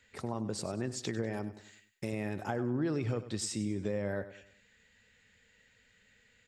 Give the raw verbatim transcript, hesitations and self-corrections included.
Columbus on Instagram, and I really hope to see you there.